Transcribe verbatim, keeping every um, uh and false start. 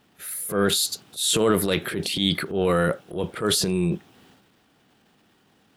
first sort of like critique or what person